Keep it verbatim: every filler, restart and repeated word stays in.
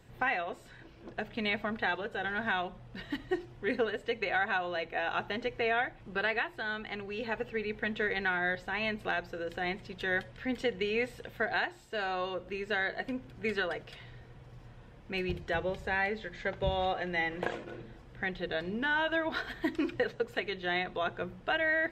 files of cuneiform tablets. I don't know how realistic they are, how like uh, authentic they are, but I got some, and we have a three D printer in our science lab, so the science teacher printed these for us. So these are, I think these are like maybe double sized or triple, and then printed another one that looks like a giant block of butter.